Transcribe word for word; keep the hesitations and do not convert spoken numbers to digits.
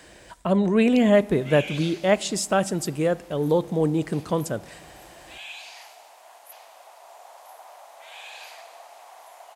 I'm really happy that we actually starting to get a lot more Nikon content.